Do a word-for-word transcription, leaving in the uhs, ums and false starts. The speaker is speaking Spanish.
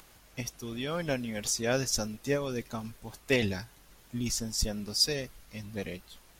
Estudió en la Universidad de Santiago de Compostela, licenciándose en Derecho.